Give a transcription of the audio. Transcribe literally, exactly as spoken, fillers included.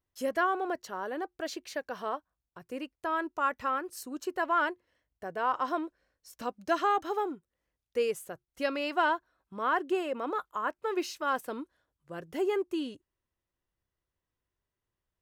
यदा मम चालनप्रशिक्षकः अतिरिक्तान् पाठान् सूचितवान् तदा अहं स्तब्धः अभवम्। ते सत्यमेव मार्गे मम आत्मविश्वासं वर्धयन्ति।